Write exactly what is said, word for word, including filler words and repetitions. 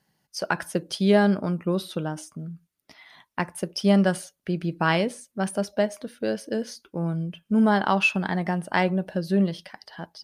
zu akzeptieren und loszulassen. Akzeptieren, dass Baby weiß, was das Beste für es ist und nun mal auch schon eine ganz eigene Persönlichkeit hat.